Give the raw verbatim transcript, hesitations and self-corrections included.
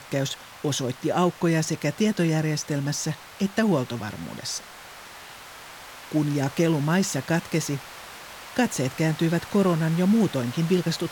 hyökkäys osoitti aukkoja sekä tietojärjestelmässä että huoltovarmuudessa. Kun jakelu maissa katkesi, katseet kääntyivät koronan jo muutoinkin vilkastuttaneen